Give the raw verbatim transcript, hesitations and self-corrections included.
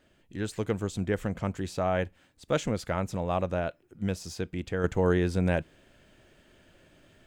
You're just looking for some different countryside, especially in Wisconsin. A lot of that Mississippi territory is in that